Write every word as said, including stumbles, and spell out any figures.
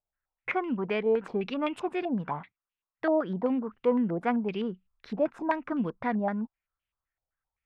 큰 무대를 즐기는 체질입니다. 또 이동국 등 노장들이 기대치만큼 못하면